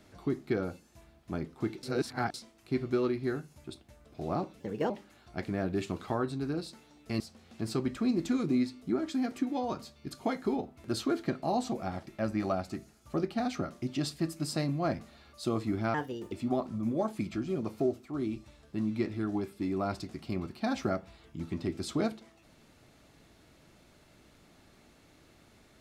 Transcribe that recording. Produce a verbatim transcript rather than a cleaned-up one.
quick, uh, my quick hacks capability here. Just pull out. There we go. I can add additional cards into this. And, and so between the two of these, you actually have two wallets. It's quite cool. The Swift can also act as the elastic for the cash wrap. It just fits the same way. So if you have, if you want more features, you know, the full three, then you get here with the elastic that came with the cash wrap. You can take the Swift,